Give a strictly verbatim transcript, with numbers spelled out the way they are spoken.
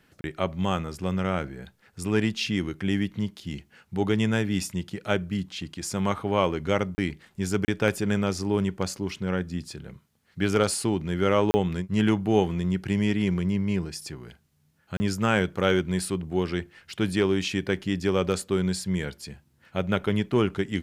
при обмана, злонравия, злоречивы, клеветники, богоненавистники, обидчики, самохвалы, горды, изобретательны на зло, непослушны родителям, безрассудны, вероломны, нелюбовны, непримиримы, немилостивы. Они знают праведный суд Божий, что делающие такие дела достойны смерти. Однако не только их